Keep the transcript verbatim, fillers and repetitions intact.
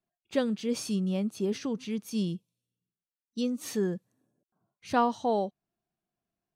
正值喜年结束之际，因此稍后